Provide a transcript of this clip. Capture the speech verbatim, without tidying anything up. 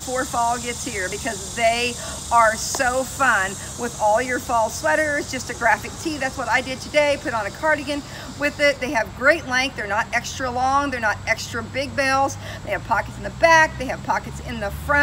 before fall gets here, because they are so fun with all your fall sweaters, just a graphic tee. That's what I did today, put on a cardigan with it. They have great length. They're not extra long. They're not extra big bells. They have pockets in the back. They have pockets in the front.